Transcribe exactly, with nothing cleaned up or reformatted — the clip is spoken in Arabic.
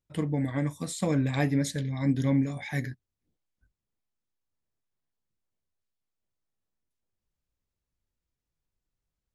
تربة معينة خاصة، ولا عادي مثلا لو عندي رملة أو حاجة؟